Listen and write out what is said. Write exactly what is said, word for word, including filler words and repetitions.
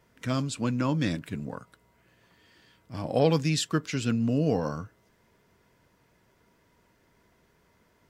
comes when no man can work. Uh, all of these scriptures and more